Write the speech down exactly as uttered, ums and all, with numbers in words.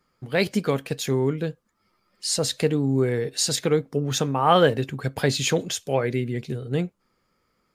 rigtig godt kan tåle det, så skal du, øh, så skal du ikke bruge så meget af det. Du kan præcisionssprøjte i virkeligheden, ikke?